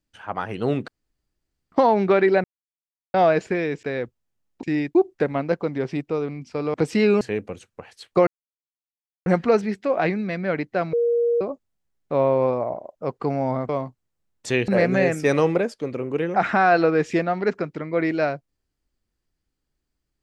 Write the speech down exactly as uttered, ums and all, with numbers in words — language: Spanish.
jamás y nunca. Oh, un gorila. No, ese, ese, sí, uh, te manda con Diosito de un solo. Pues sí, un- Sí, por supuesto. por ejemplo, ¿has visto? Hay un meme ahorita muy o, o como o Sí, un meme ¿de en, cien hombres contra un gorila? ajá, lo de cien hombres contra un gorila.